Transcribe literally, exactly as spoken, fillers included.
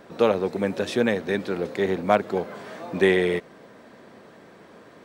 Todas las documentaciones dentro de lo que es el marco de